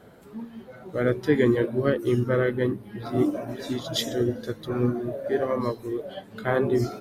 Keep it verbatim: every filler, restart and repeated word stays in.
Barateganya guha imbaraga ibyiciro bitatu mu mupira w'amaguru kandi